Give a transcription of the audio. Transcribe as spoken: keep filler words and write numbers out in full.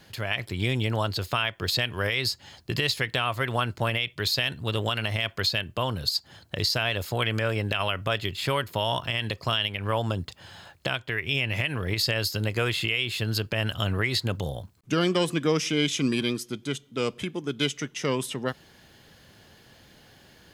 contract. The union wants a five percent raise. The district offered one point eight percent with a one point five percent bonus. They cite a forty million dollars budget shortfall and declining enrollment. Doctor Ian Henry says the negotiations have been unreasonable. During those negotiation meetings, the, dis- the people the district chose to represent